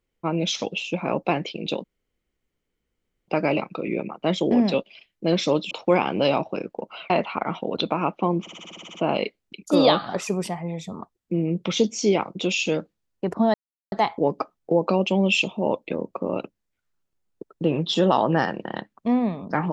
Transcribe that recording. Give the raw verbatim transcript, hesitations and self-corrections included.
啊，那手续还要办挺久，大概两个月嘛。但是我嗯，就那个时候就突然的要回国带他，然后我就把他放在一寄个养的是不是还是什么？嗯，不是寄养，就是给朋友带？我高我高中的时候有个邻居老奶奶，嗯